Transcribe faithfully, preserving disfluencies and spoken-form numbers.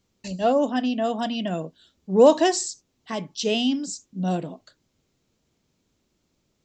No, honey, no, honey, no. Rawkus had James Murdoch.